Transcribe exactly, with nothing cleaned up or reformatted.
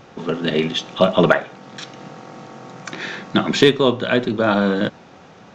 over de hele, allebei. Nou, om cirkel op de uitdrukbare